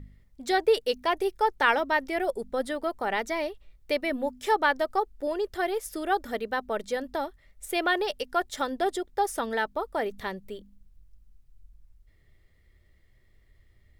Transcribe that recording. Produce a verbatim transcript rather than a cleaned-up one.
ଯଦି ଏକାଧିକ ତାଳବାଦ୍ୟର ଉପଯୋଗ କରାଯାଏ, ତେବେ ମୁଖ୍ୟବାଦକ ପୁଣିଥରେ ସୁର ଧରିବା ପର୍ଯ୍ୟନ୍ତ ସେମାନେ ଏକ ଛନ୍ଦଯୁକ୍ତ ସଂଳାପ କରିଥାନ୍ତି ।